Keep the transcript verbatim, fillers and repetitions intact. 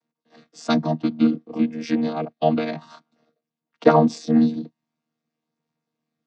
cinquante-deux rue du Général Ambert, quarante-six mille